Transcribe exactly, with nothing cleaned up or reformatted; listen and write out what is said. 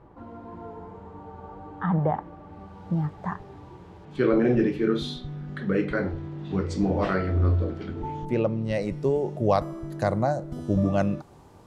ada, nyata. Film ini menjadi virus kebaikan buat semua orang yang menonton film ini. Filmnya itu kuat karena hubungan